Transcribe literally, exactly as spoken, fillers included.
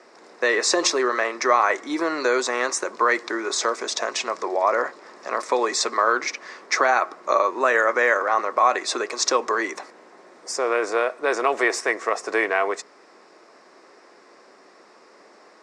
They essentially remain dry. Even those ants that break through the surface tension of the water and are fully submerged trap a layer of air around their body so they can still breathe. So there's a there's an obvious thing for us to do now, which